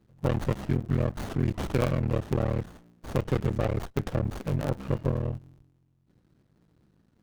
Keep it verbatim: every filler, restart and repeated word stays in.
Once a few blocks reach their end of life, such a device becomes inoperable.